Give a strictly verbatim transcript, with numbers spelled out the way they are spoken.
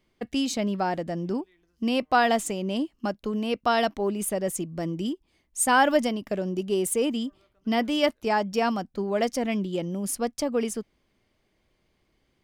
ಪ್ರತಿ ಶನಿವಾರದಂದು, ನೇಪಾಳ ಸೇನೆ ಮತ್ತು ನೇಪಾಳ ಪೊಲೀಸರ ಸಿಬ್ಬಂದಿ, ಸಾರ್ವಜನಿಕರೊಂದಿಗೆ ಸೇರಿ ನದಿಯ ತ್ಯಾಜ್ಯ ಮತ್ತು ಒಳಚರಂಡಿಯನ್ನು ಸ್ವಚ್ಛಗೊಳಿಸುತ್ತಾರೆ.